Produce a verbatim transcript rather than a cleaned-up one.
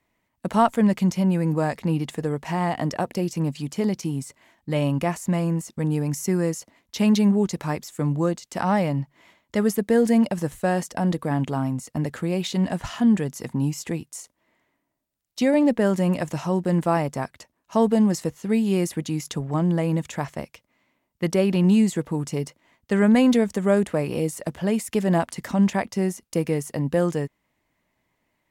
Apart from the continuing work needed for the repair and updating of utilities, laying gas mains, renewing sewers, changing water pipes from wood to iron, there was the building of the first underground lines and the creation of hundreds of new streets. During the building of the Holborn Viaduct, Holborn was for three years reduced to one lane of traffic. The Daily News reported, "The remainder of the roadway is a place given up to contractors, diggers and builders."